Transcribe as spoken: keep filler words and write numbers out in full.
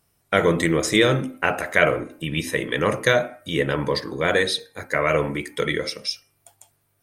A continuación atacaron Ibiza y Menorca y en ambos lugares acabaron victoriosos.